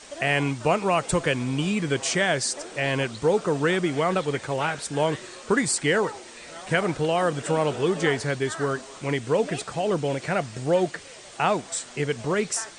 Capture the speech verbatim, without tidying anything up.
and Buntrock took a knee to the chest, and it broke a rib. He wound up with a collapsed lung. Pretty scary. Kevin Pillar of the Toronto Blue Jays had this where when he broke his collarbone, it kind of broke out. If it breaks